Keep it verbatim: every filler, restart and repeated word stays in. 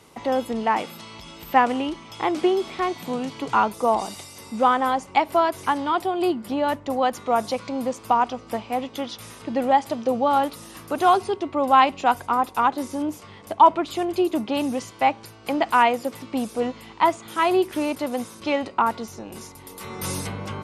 matters in life, family and being thankful to our God. Rana's efforts are not only geared towards projecting this part of the heritage to the rest of the world, but also to provide truck art artisans the opportunity to gain respect in the eyes of the people as highly creative and skilled artisans.